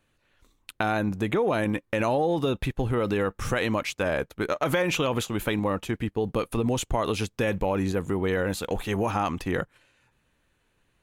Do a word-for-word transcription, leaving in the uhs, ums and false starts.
And they go in, and all the people who are there are pretty much dead. But eventually, obviously, we find one or two people, but for the most part, there's just dead bodies everywhere. And it's like, okay, what happened here?